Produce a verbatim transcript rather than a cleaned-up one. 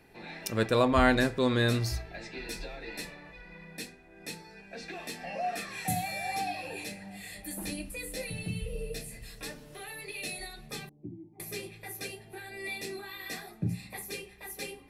Vai ter Lamar, né? Pelo menos.